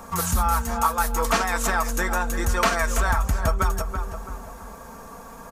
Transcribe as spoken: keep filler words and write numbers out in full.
I like your glass house, nigga. Get your ass out. About the